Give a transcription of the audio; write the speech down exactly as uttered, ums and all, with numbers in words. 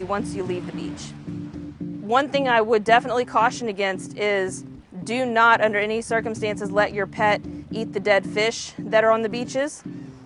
once you leave the beach. One thing I would definitely caution against is do not, under any circumstances, let your pet eat the dead fish that are on the beaches.